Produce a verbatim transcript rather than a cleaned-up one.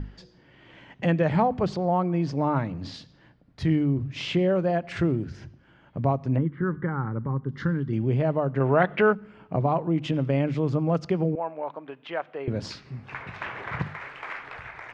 And to help us along these lines to share that truth about the nature of God, about the Trinity, we have our Director of Outreach and Evangelism. Let's give a warm welcome to Jeff Davis.